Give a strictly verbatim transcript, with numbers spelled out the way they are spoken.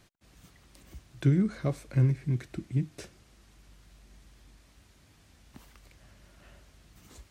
Do you have anything to eat?